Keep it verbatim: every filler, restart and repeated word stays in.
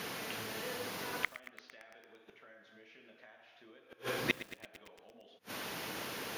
trying to stab it with the transmission attached to it. They had to go almost